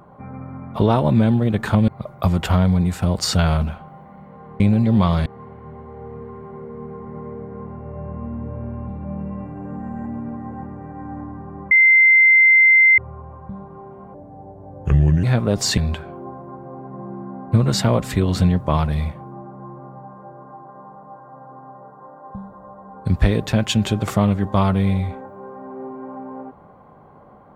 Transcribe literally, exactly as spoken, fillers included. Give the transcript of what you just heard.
Allow a memory to come of a time when you felt sad, seen in your mind. And when you have that scene, notice how it feels in your body. And pay attention to the front of your body,